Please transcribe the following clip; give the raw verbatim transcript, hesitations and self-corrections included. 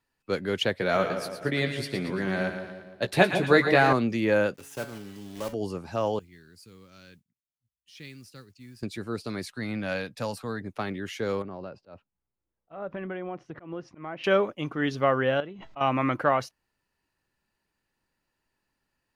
but go check it out. It's pretty interesting. We're gonna attempt to break down the uh, the seven levels of hell here. So, uh, Shane, let's start with you since you're first on my screen. Uh, tell us where we can find your show and all that stuff. Uh, if anybody wants to come listen to my show, Inquiries of Our Reality, um, I'm across